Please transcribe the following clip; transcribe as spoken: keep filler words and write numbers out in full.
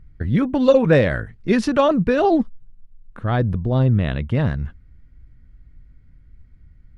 "Are you below there? Is it on Bill?" cried the blind man again.